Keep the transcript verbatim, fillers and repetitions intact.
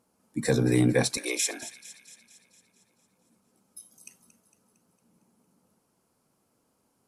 because of the investigation.